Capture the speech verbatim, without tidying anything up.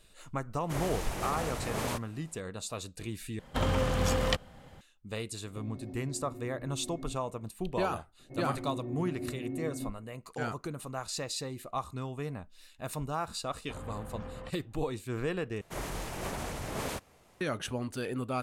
Maar dan nog, Ajax heeft normaliter, dan staan ze drie, vier... Weten ze, we moeten dinsdag weer... En dan stoppen ze altijd met voetballen. Ja, dan ja. word ik altijd moeilijk geïrriteerd van. Dan denk ik, oh, ja. we kunnen vandaag zes, zeven, acht, nul winnen. En vandaag zag je gewoon van... Hey boys, we willen dit. Ajax, want uh, inderdaad...